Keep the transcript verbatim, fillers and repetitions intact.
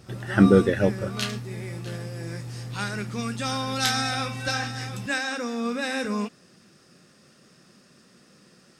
hamburger helper.